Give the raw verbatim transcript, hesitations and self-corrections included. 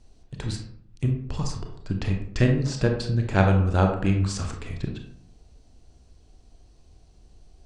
It was impossible to take ten steps in the cabin without being suffocated.